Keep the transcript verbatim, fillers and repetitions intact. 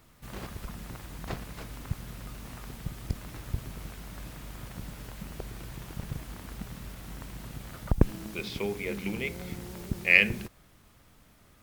The Soviet Lunik and